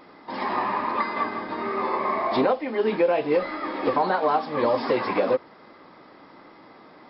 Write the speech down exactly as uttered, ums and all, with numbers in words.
Do you know it'd be a really good idea if on that last one we all stay together?